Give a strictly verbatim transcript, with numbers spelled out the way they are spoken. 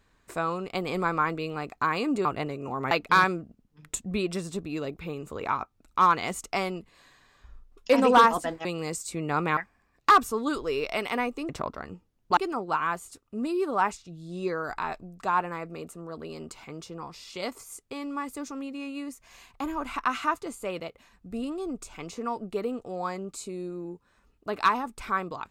phone and in my mind being like, I am doing and ignore my, like, I'm to be just to be like painfully op- honest. And in I the last doing this to numb out, absolutely. And and I think children, like in the last, maybe the last year, uh, God and I have made some really intentional shifts in my social media use. And I would ha- I have to say that being intentional, getting on to, like, I have time blocks.